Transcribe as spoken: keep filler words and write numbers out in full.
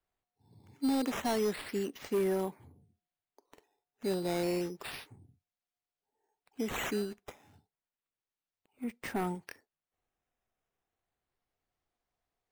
Notice how your feet feel, your legs, your seat, your trunk.